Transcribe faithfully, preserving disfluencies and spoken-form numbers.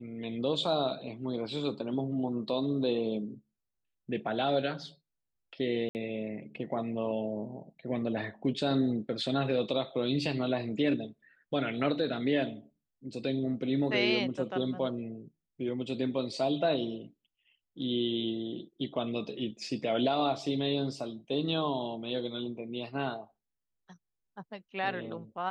En Mendoza es muy gracioso, tenemos un montón de, de palabras que, que cuando, que cuando las escuchan personas de otras provincias no las entienden. Bueno, el norte también. Yo tengo un primo que vivió Sí, mucho tiempo totalmente. en, vivió mucho tiempo en Salta y, y, y cuando te- y si te hablaba así medio en salteño, medio que no le entendías nada. Claro, el Eh,